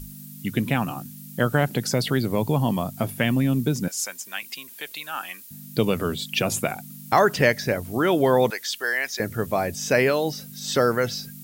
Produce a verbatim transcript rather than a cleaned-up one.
you can count on. Aircraft Accessories of Oklahoma, a family-owned business since nineteen fifty-nine, delivers just that. Our techs have real-world experience and provide sales, service,